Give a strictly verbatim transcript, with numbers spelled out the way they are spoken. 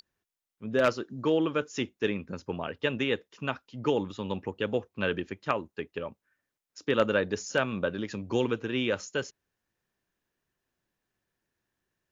Det är alltså, golvet sitter inte ens på marken. Det är ett knackgolv som de plockar bort när det blir för kallt, tycker de. Spelade där i december. Det är liksom, golvet restes.